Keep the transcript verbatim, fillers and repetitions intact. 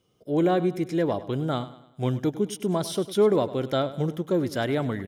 ओला बी तितले वापरना, म्हणटकूच तूं मातसो चड वापरता म्हूण तुका विचारया म्हणलें.